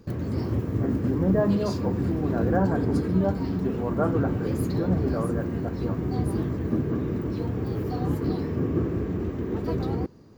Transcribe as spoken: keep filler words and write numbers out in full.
En el primer año obtuvo una gran acogida, desbordando las previsiones de la organización.